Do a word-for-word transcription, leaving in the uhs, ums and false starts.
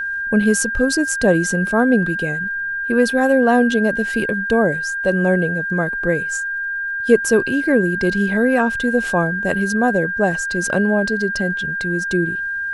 When his supposed studies in farming began, he was rather lounging at the feet of Doris than learning of Mark Brace. Yet so eagerly did he hurry off to the farm that his mother blessed his unwonted attention to his duty.